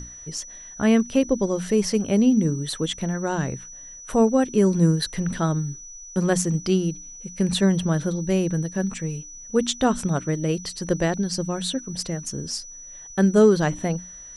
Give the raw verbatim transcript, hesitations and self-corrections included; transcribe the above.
I am capable of facing any news which can arrive, for what ill news can come, unless indeed it concerns my little babe in the country, which doth not relate to the badness of our circumstances, and those, I think,